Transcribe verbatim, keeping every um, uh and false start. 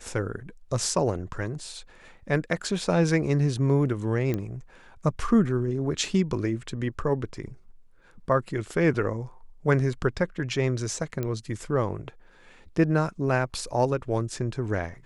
Third, a sullen prince, and exercising in his mood of reigning a prudery which he believed to be probity. Barkilphedro, when his protector James the Second was dethroned, did not lapse all at once into rags.